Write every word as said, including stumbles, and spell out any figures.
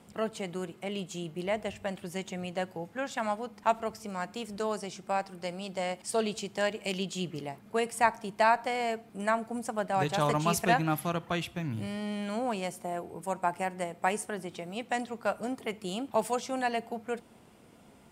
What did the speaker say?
proceduri eligibile, deci pentru zece mii de cupluri, și am avut aproximativ douăzeci și patru de mii de solicitări eligibile. Cu exactitate, n-am cum să vă dau deci această cifră. Deci au rămas pe din afară paisprezece mii. Nu este vorba chiar de paisprezece mii, pentru că între timp au fost și unele cupluri